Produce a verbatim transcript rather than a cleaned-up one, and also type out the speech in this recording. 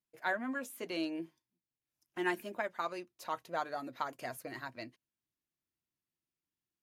I remember sitting, and I think I probably talked about it on the podcast when it happened.